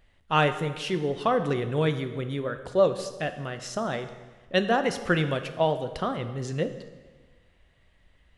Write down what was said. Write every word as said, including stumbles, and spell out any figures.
I think she will hardly annoy you when you are close at my side, and that is pretty much all the time, isn't it?